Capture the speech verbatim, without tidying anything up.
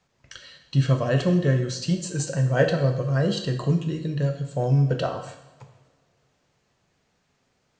Die Verwaltung der Justiz ist ein weiterer Bereich, der grundlegender Reformen bedarf.